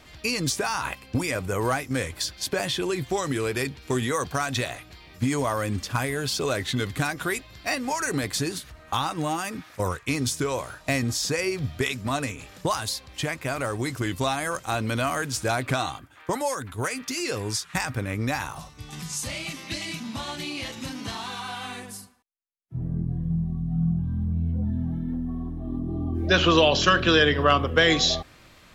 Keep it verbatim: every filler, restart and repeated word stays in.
In stock, we have the right mix, specially formulated for your project. View our entire selection of concrete and mortar mixes online or in-store and save big money. Plus, check out our weekly flyer on menards dot com for more great deals happening now. Save big money at Menards. This was all circulating around the base.